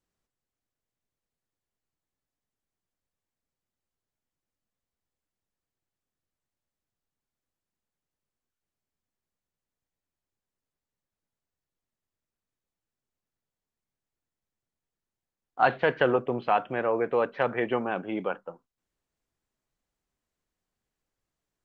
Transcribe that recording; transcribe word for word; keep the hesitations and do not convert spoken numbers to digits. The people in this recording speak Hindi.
अच्छा चलो, तुम साथ में रहोगे तो अच्छा, भेजो, मैं अभी ही भरता हूँ।